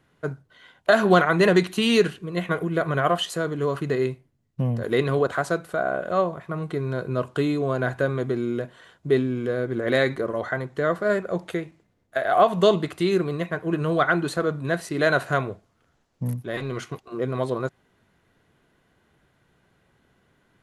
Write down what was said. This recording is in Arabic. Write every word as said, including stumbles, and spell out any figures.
اهون عندنا بكتير من احنا نقول لا ما نعرفش السبب اللي هو فيه ده ايه. مم. لان هو اتحسد، فا اه احنا ممكن نرقيه ونهتم بال... بال... بالعلاج الروحاني بتاعه فيبقى اوكي. افضل بكتير من ان احنا نقول ان هو عنده سبب نفسي لا نفهمه. مم. لان مش لان معظم الناس